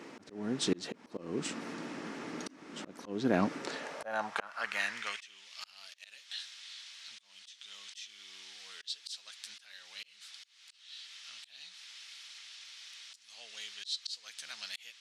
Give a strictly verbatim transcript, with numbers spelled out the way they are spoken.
Afterwards is hit close. So I close it out. Then I'm going to again go to uh, edit. I'm going to go to, where is it? Select entire wave. Okay. The whole wave is selected. I'm going to hit